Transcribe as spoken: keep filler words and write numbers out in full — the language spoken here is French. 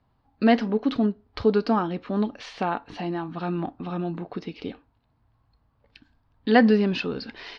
mettre beaucoup trop, trop de temps à répondre, ça, ça énerve vraiment, vraiment beaucoup tes clients. La deuxième chose,